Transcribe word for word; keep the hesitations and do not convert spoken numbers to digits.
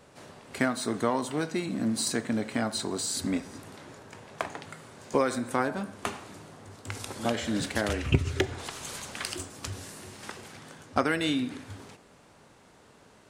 Councillor Goldsworthy and seconder Councillor Smith. All those in favour? Motion is carried. Are there any